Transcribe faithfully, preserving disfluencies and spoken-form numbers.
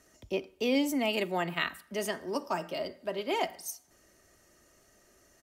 It is negative one half. It doesn't look like it, but it is.